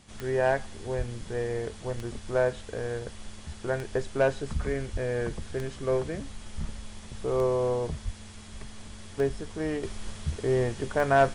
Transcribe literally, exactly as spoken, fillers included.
react when the when the splash uh, splash screen is finished loading. So basically uh, you can add